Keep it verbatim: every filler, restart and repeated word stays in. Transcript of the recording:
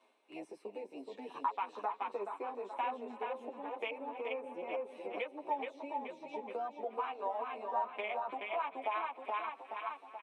Isso, sub vinte. A partida aconteceu no estádio Cássio Monteiro treze. Mesmo com o time de campo maior, aberto, placar.